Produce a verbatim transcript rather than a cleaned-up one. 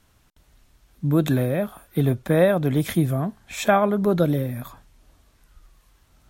Baudelaire est le père de l'écrivain Charles Baudelaire.